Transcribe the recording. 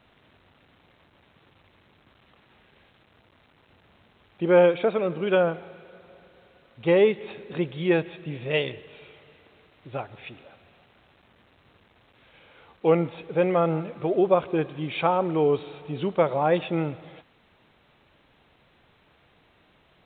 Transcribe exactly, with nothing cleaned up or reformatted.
Liebe Schwestern und Brüder, Geld regiert die Welt, sagen viele. Und wenn man beobachtet, wie schamlos die Superreichen